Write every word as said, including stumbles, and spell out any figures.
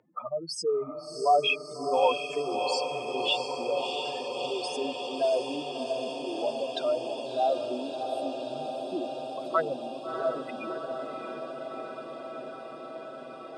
How to say wash your face with your you say Navi one more time. Navi finally another video.